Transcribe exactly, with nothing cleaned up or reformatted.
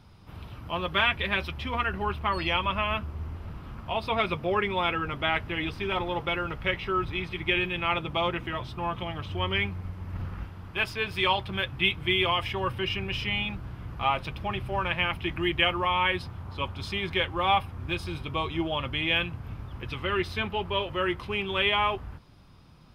On the back, it has a two hundred horsepower Yamaha. Also has a boarding ladder in the back there. You'll see that a little better in the pictures. Easy to get in and out of the boat if you're out snorkeling or swimming. This is the ultimate deep V offshore fishing machine. Uh, it's a twenty-four and a half degree dead rise, so if the seas get rough, this is the boat you want to be in. It's a very simple boat, very clean layout.